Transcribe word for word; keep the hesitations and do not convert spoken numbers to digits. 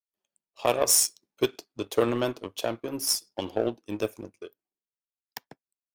Haras put the Tournament of Champions on hold indefinitely.